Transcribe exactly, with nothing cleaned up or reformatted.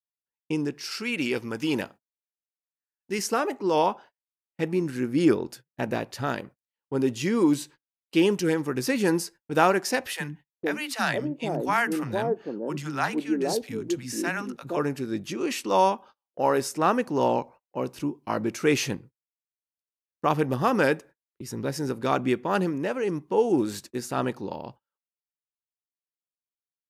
in the Treaty of Medina. The Islamic law had been revealed at that time. When the Jews came to him for decisions, without exception, every time he inquired from them, would you like your dispute to be settled according to the Jewish law or Islamic law or through arbitration? Prophet Muhammad, peace and blessings of God be upon him, never imposed Islamic law